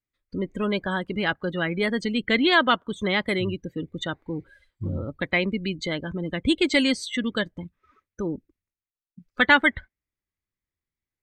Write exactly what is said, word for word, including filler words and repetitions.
तो मित्रों ने कहा कि भाई आपका जो आइडिया था चलिए करिए, अब आप कुछ नया करेंगी तो फिर कुछ आपको आपका टाइम भी बीत जाएगा। मैंने कहा ठीक है चलिए शुरू करते हैं। तो फटाफट